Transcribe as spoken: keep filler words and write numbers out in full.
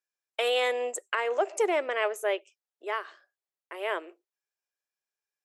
And I looked at him and I was like, yeah, I am.